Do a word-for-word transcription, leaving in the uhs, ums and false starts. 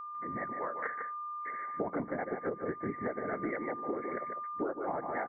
Network. Welcome to episode thirty-seven of the Immortal Show. We're a podcast